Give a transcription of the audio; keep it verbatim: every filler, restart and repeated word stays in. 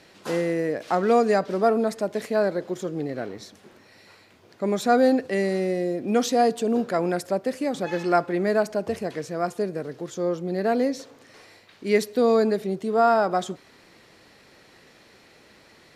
Eh, habló de aprobar una estrategia de recursos minerales. Como saben, eh, no se ha hecho nunca una estrategia, o sea que es la primera estrategia que se va a hacer de recursos minerales y esto, en definitiva, va a suponer